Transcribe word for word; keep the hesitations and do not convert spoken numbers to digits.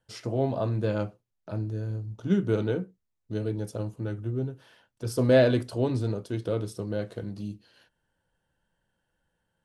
Strom an der, an der Glühbirne, wir reden jetzt einfach von der Glühbirne, desto mehr Elektronen sind natürlich da, desto mehr können die